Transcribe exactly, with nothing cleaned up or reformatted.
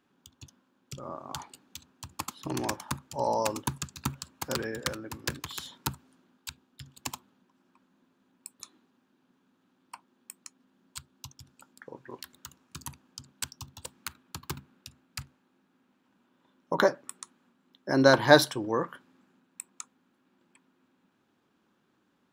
uh, sum of all array elements. Total. Okay, and that has to work.